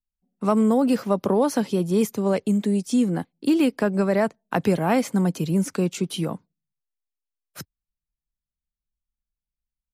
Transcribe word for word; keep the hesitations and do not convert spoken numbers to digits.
Во многих вопросах я действовала интуитивно или, как говорят, опираясь на материнское чутье.